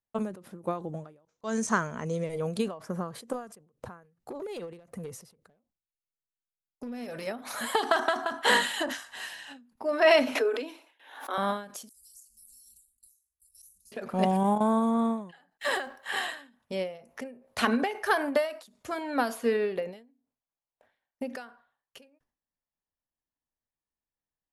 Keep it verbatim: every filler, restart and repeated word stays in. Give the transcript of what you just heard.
그럼에도 불구하고 뭔가 여건상 아니면 용기가 없어서 시도하지 못한 꿈의 요리 같은 게 있으실까요? 꿈의 요리요? 꿈의 요리? 아, 치즈라고 해요. 어. 예, 근 담백한데 깊은 맛을 내는? 그러니까